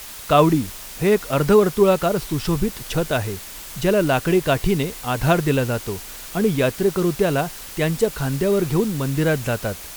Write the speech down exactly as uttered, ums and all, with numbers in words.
कावडी हे एक अर्धवर्तुळाकार सुशोभित छत आहे, ज्याला लाकडी काठीने आधार दिला जातो आणि यात्रेकरू त्याला त्यांच्या खांद्यावर घेऊन मंदिरात जातात.